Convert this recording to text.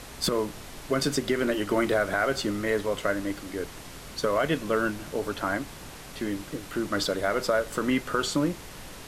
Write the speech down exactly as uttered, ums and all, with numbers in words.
So once it's a given that you're going to have habits, you may as well try to make them good. So I did learn over time to improve my study habits. I, for me personally,